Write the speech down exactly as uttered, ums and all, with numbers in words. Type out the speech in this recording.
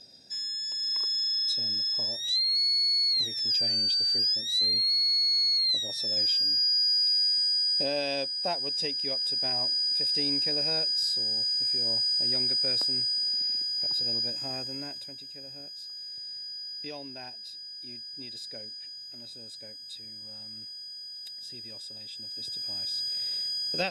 turn the pot, we can change the frequency of oscillation. Uh, that would take you up to about fifteen kilohertz, or if you're a younger person, perhaps a little bit higher than that, twenty kilohertz. Beyond that, you'd need a scope, an oscilloscope, to um, see the oscillation of this device. But